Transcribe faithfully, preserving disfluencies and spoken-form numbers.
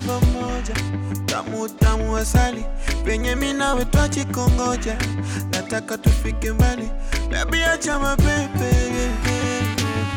pamoja, tamu tamu asali, penye mimi nawe twachikongoja, nataka tufike mbali, baby acha mapepe.